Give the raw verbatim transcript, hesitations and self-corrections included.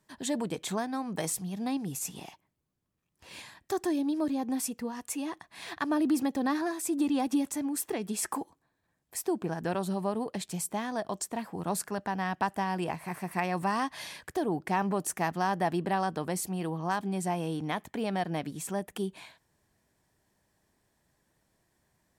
že bude členom vesmírnej misie. Toto je mimoriadna situácia a mali by sme to nahlásiť riadiacemu stredisku. Vstúpila do rozhovoru ešte stále od strachu rozklepaná Patália Chachachajová, ktorú kambodská vláda vybrala do vesmíru hlavne za jej nadpriemerné výsledky